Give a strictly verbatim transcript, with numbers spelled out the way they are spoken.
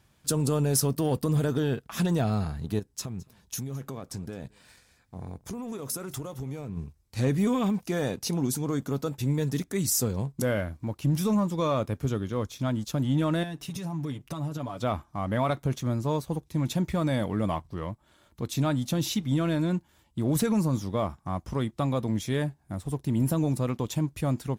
정전에서도 어떤 활약을 하느냐 이게 참 중요할 것 같은데 어, 프로농구 역사를 돌아보면 데뷔와 함께 팀을 우승으로 이끌었던 빅맨들이 꽤 있어요. 네, 뭐 김주성 선수가 대표적이죠. 지난 이천이 년에 티지 삼부에 입단하자마자 아, 맹활약 펼치면서 소속팀을 챔피언에 올려놨고요. 또 지난 이천십이 년에는 이 오세근 선수가 아, 프로 입단과 동시에 소속팀 인상공사를 또 챔피언 트로피